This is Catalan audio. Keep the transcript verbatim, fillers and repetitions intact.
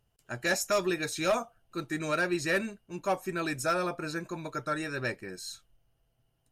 Aquesta obligació continuarà vigent un cop finalitzada la present convocatòria de beques.